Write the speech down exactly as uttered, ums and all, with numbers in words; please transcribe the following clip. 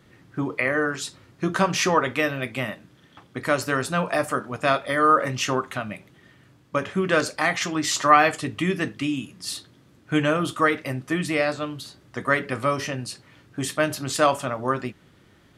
who errs, who comes short again and again, because there is no effort without error and shortcoming, but who does actually strive to do the deeds, who knows great enthusiasms, the great devotions, who spends himself in a worthy